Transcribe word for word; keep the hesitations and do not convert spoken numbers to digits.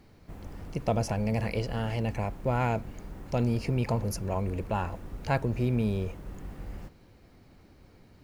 ติดต่อประสานงานกับทาง เอช อาร์ ให้นะครับว่าตอนนี้คือมีกองทุนสำรองอยู่หรือเปล่าถ้าคุณพี่มี